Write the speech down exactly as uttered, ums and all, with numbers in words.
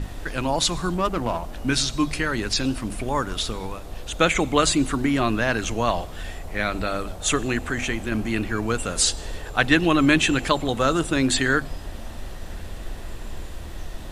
and also her mother-in-law, Missus Bucari. It's in from Florida, so uh, special blessing for me on that as well, and uh, certainly appreciate them being here with us. I did want to mention a couple of other things here.